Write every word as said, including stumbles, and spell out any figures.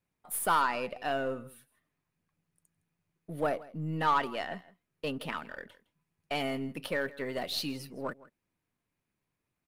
side of what Nadia encountered and the character that she's working